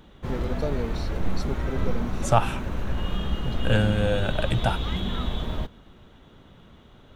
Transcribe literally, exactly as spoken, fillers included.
هي بريطانيا بس اسم الخروج ده أنا مش صح. آه، انت